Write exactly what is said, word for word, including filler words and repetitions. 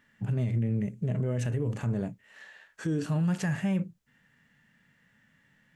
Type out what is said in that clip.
แผนกหนึ่งเนี่ยเนี่ยบริษัทที่ผมทำเนี่ยแหละคือเขามักจะให้